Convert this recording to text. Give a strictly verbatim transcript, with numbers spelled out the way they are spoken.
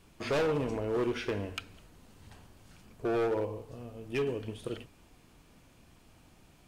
Обжалование моего решения по делу административного.